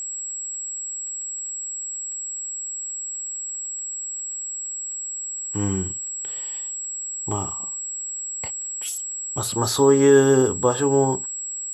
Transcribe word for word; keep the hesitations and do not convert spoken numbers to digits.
うん。まあ、まあ、そまあ、そういう場所も